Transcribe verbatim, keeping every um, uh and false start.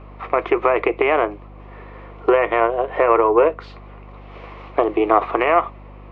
once you break it down and learn how, how it all works. That'll be enough for now.